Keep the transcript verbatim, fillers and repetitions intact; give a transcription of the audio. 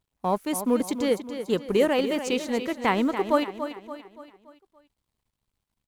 office முடிச்சிட்டு எப்படியோ railway ஸ்டேஷனுக்கு டைமுக்கு போய்